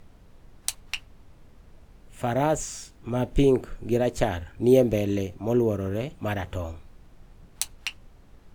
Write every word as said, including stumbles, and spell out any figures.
Faras ma pink gi rachar nie mbele moluorore maratong'.